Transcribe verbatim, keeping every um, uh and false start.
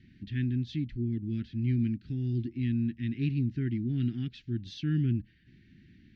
tendency toward what Newman called in an eighteen thirty-one Oxford sermon